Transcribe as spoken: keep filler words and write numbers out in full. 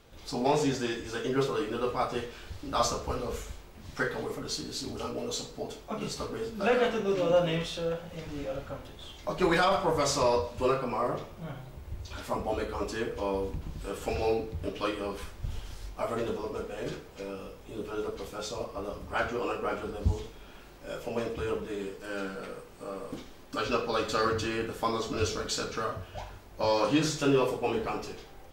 So once it's the, it's the interest of the United Party, that's the point of breaking away from the C D C. We're not going to support okay. the stock raising. Let's get to go to other names uh, in the other counties. Okay, we have Professor Donna Kamara mm. from Bombay County, uh, a former employee of African Development Bank. Uh, he's a visitor professor at a graduate, undergraduate level, uh, former employee of the uh, uh, National Poly Authority, the Finance Minister, et cetera. Uh, he's standing up for Bombay County.